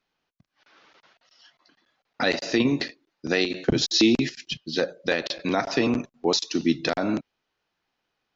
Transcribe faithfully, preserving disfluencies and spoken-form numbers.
I think they perceived that nothing was to be done about it.